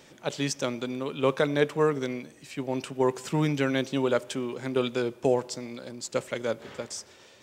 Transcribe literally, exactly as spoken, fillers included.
at least on the no local network. Then if you want to work through internet, you will have to handle the ports and, and stuff like that. But that's